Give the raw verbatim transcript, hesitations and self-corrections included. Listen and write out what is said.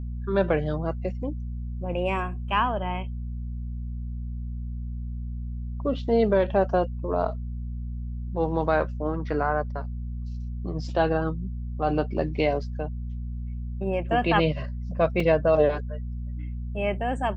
मैं बढ़िया हूँ। आप कैसे हैं? बढ़िया। क्या हो रहा है? कुछ नहीं, बैठा था थोड़ा। वो मोबाइल फोन चला रहा था। इंस्टाग्राम लत लग गया उसका। ये तो छूट ही सब नहीं रहा, काफी ज्यादा हो जाता है। ये तो सब